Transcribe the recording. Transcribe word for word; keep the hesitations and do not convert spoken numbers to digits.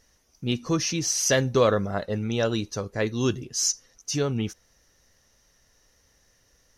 Mi kuŝis sendorma en mia lito kaj ludis, tion mi